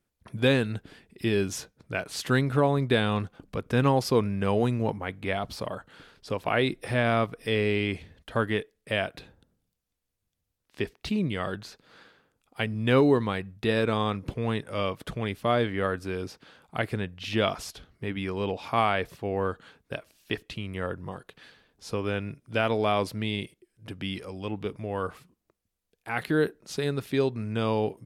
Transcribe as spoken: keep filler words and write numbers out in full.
then is that string crawling down, but then also knowing what my gaps are. So if I have a target at fifteen yards, I know where my dead on point of twenty-five yards is. I can adjust maybe a little high for that fifteen yard mark. So then that allows me to be a little bit more accurate, say in the field, know,